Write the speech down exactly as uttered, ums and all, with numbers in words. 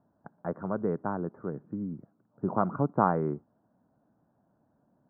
ไอ้คำว่า data literacy คือความเข้าใจ